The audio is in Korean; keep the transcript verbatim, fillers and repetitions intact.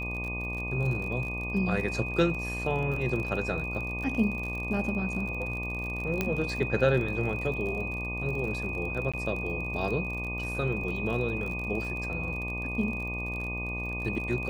해먹는 거? 음. 아, 이게 접근성이 좀 다르지 않을까? 하긴 맞아 맞아. 어, 한국은 솔직히 배달의 민족만 켜도 한국 음식 뭐 해봤자 뭐 만 원? 비싸면 뭐 이만 원이면 먹을 수 있잖아. 하긴 근데 미국